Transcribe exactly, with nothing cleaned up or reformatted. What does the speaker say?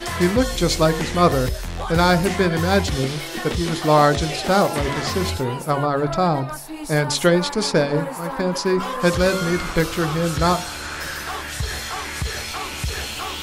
He looked just like his mother, and I had been imagining that he was large and stout like his sister, Elmira Todd. And strange to say, my fancy had led me to picture him not